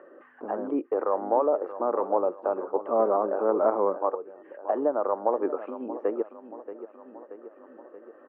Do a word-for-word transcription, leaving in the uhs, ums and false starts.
قال لي الرمالة اسمها الرمالة بتاع اللي بيحطها اه على القهوة. قال لي انا الرمالة بيبقى فيه زي